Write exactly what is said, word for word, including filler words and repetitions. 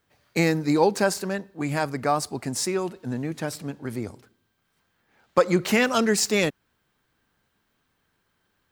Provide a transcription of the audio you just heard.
In the Old Testament, we have the gospel concealed, in the New Testament, revealed. But you can't understand